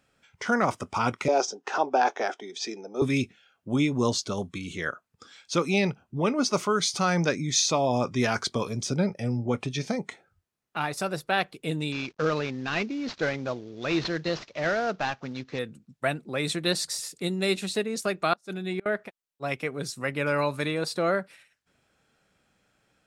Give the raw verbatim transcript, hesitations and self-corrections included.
Turn off the podcast and come back after you've seen the movie. We will still be here. So, Ian, when was the first time that you saw the Oxbow incident, and what did you think? I saw this back in the early nineties during the Laserdisc era, back when you could rent Laserdiscs in major cities like Boston and New York, like it was regular old video store.